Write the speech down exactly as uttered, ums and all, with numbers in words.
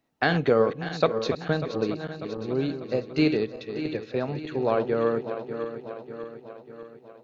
Anger subsequently re-edited the film to larger